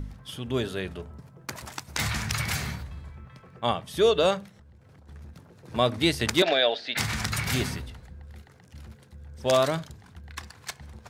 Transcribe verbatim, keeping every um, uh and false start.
Сюда зайду. А, все, да? Мак десять, где моя эл си? десять. Фара.